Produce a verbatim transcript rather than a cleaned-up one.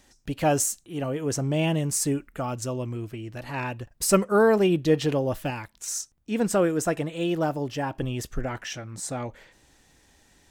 because, you know, it was a man-in-suit Godzilla movie that had some early digital effects. Even so, it was like an A-level Japanese production, so